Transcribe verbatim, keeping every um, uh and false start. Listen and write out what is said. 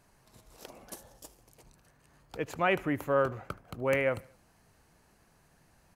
It's my preferred way of